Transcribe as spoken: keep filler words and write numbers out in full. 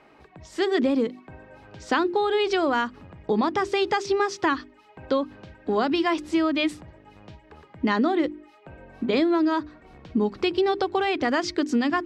すぐ出る。さんコール以上はお待たせいたしましたとお詫びが必要です。名乗る。電話が目的のところへ正しくつながって